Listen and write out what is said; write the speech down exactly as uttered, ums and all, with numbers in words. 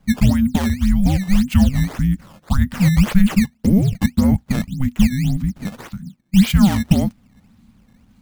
You invite me along with Joe movie. Great conversation all about that wicked movie. We share our thoughts.